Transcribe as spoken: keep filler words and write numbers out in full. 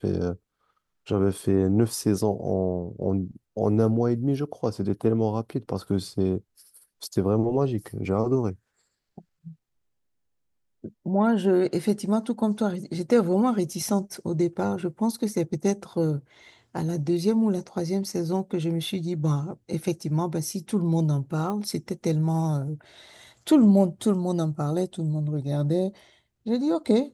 fait, euh, j'avais fait neuf saisons en, en, en un mois et demi, je crois. C'était tellement rapide parce que c'est, c'était vraiment magique. J'ai adoré. Moi, je, effectivement, tout comme toi, j'étais vraiment réticente au départ. Je pense que c'est peut-être euh, à la deuxième ou la troisième saison que je me suis dit, bah, effectivement, bah, si tout le monde en parle, c'était tellement, euh, tout le monde, tout le monde en parlait, tout le monde regardait. J'ai dit, OK,